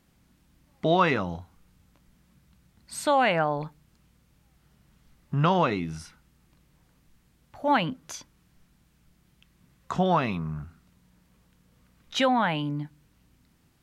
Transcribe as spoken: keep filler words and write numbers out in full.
Boil. Soil. Noise. Point. Coin. Join.